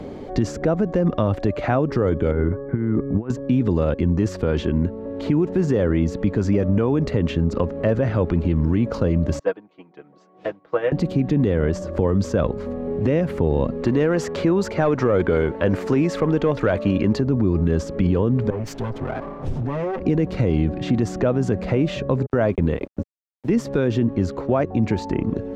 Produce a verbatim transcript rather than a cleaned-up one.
discovered them after Khal Drogo, who was eviler in this version, killed Viserys because he had no intentions of ever helping him reclaim the Seven Kingdoms and planned to keep Daenerys for himself. Therefore, Daenerys kills Khal Drogo and flees from the Dothraki into the wilderness beyond Vaes Dothrak. There, in a cave, she discovers a cache of dragon eggs. This version is quite interesting.